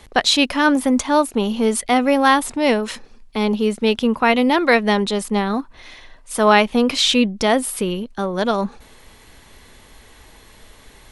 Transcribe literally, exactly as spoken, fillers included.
But she comes and tells me his every last move, and he's making quite a number of them just now, so I think she does see a little.